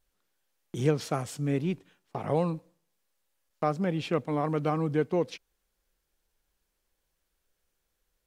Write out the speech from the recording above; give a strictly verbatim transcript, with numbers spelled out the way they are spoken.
El s-a smerit, faraon s-a smerit și el până la urmă, dar nu de tot.